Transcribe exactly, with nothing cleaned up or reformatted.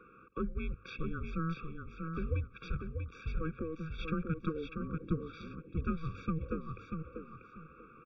A weak cancer, a weak strike a strike a dog, strike a dog. He doesn't, he doesn't, he doesn't.